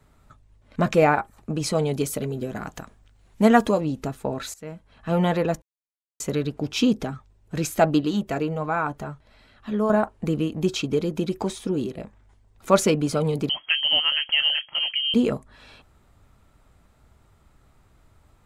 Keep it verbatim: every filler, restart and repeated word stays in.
ma che ha bisogno di essere migliorata. Nella tua vita forse hai una relazione che deve essere ricucita, ristabilita, rinnovata. Allora devi decidere di ricostruire. Forse hai bisogno di Dio.